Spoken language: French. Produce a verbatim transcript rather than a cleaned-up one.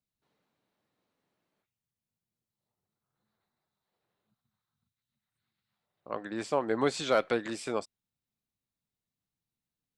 En glissant, mais moi aussi j'arrête pas de glisser dans